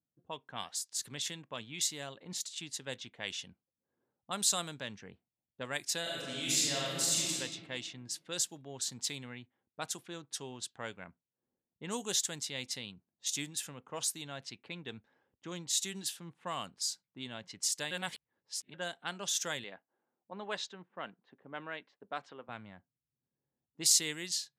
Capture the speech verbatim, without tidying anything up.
Podcasts commissioned by U C L Institute of Education. I'm Simon Bendry, Director of the U C L Institute of Education's First World War Centenary Battlefield Tours programme. In August twenty eighteen, students from across the United Kingdom joined students from France, the United States, and Australia on the Western Front to commemorate the Battle of Amiens. This series,